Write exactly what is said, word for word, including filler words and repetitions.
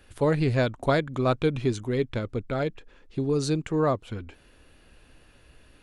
Before he had quite glutted his great appetite, he was interrupted.